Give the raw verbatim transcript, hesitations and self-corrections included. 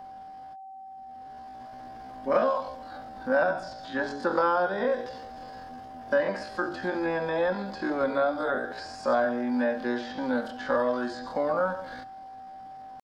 Well, that's just about it. Thanks for tuning in to another exciting edition of Charlie's Corner.